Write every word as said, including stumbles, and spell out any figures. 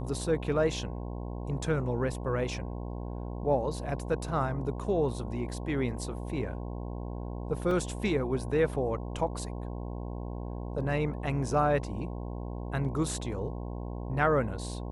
The circulation, internal respiration, was at the time the cause of the experience of fear. The first fear was therefore toxic. The name anxiety, angustial, narrowness,